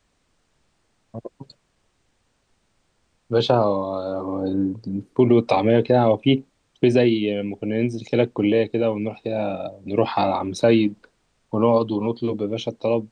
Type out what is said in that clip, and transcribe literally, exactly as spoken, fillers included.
باشا، هو هو الفول والطعمية كده. هو في في زي ما كنا ننزل كده الكلية كده ونروح كده، نروح على عم سيد ونقعد ونطلب يا باشا الطلب